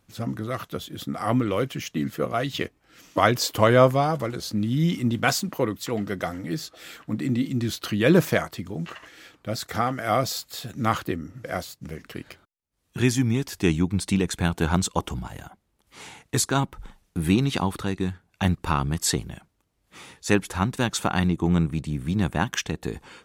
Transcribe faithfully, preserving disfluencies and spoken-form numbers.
Sie haben gesagt, das ist ein Arme-Leute-Stil für Reiche, weil es teuer war, weil es nie in die Massenproduktion gegangen ist und in die industrielle Fertigung. Das kam erst nach dem Ersten Weltkrieg. Resümiert der Jugendstilexperte Hans Ottomeyer. Es gab wenig Aufträge, ein paar Mäzene. Selbst Handwerksvereinigungen wie die Wiener Werkstätte